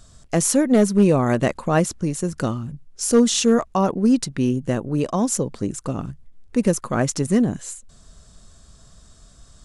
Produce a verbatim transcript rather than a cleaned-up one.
As certain as we are that Christ pleases God, so sure ought we to be that we also please God, because Christ is in us.